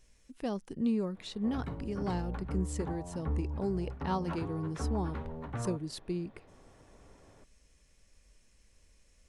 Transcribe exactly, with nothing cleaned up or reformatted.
felt that New York should not be allowed to consider itself the only alligator in the swamp, so to speak.